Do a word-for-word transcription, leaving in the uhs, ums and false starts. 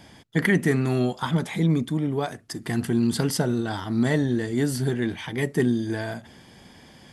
فكرة انه احمد حلمي طول الوقت كان في المسلسل عمال يظهر الحاجات